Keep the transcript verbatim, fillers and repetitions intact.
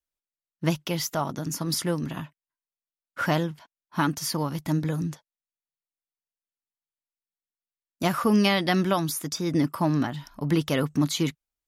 väcker staden som slumrar. Själv har jag inte sovit en blund. Jag sjunger Den blomstertid nu kommer och blickar upp mot kyrkan